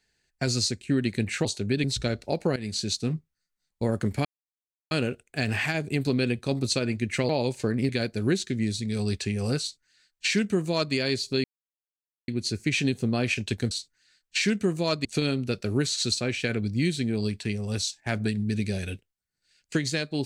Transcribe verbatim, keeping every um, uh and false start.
has a security control emitting scope operating system or a component and have implemented compensating control for and mitigate the risk of using early T L S, should provide the A S V with sufficient information to cons- should provide the firm that the risks associated with using early T L S have been mitigated. For example,